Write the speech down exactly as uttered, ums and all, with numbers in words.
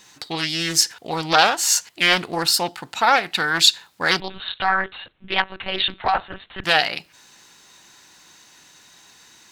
employees or less, and or sole proprietors were able to start the application process today.